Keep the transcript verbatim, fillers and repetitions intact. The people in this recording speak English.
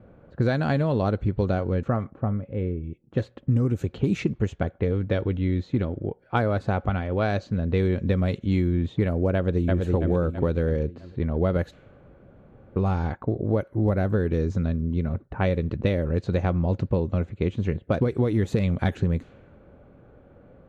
Because I know I know a lot of people that would, from from a just notification perspective, that would use, you know, iOS app on iOS, and then they they might use, you know, whatever they use everything, for work, everything, whether it's, you know, WebEx, Slack, what whatever it is, and then, you know, tie it into there, right? So they have multiple notification streams. But what what you're saying actually makes